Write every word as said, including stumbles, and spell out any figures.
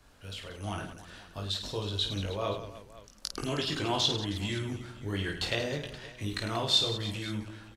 That's where I want it. I'll just close this window out. Notice you can also review where you're tagged, and you can also review